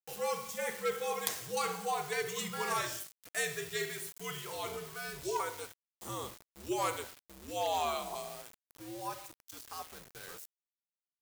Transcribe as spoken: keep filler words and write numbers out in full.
From Czech Republic, one one, them equalize, and the game is fully on. One, huh, one, one. What just happened there?